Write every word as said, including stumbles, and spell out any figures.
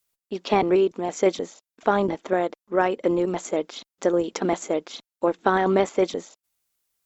You can read messages, find a thread, write a new message, delete a message, or file messages.